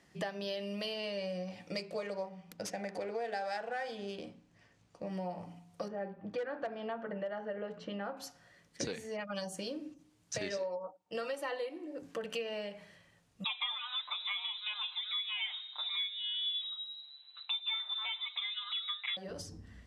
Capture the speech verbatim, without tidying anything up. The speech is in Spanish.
También me, me cuelgo, o sea, me cuelgo de la barra y como, o sea, quiero también aprender a hacer los chin-ups, no sé si se llaman así, pero sí, sí. no me salen porque...